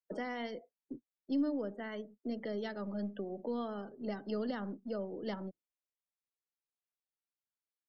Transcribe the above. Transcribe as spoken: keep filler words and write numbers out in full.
在，因为我在那个亚岗昆读过两有两有两年。